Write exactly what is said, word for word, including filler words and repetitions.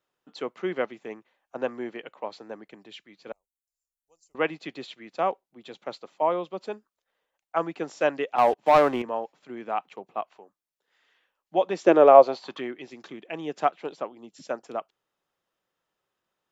to approve everything and then move it across, and then we can distribute it out. Once we're ready to distribute out, we just press the Files button and we can send it out via an email through the actual platform. What this then allows us to do is include any attachments that we need to send to that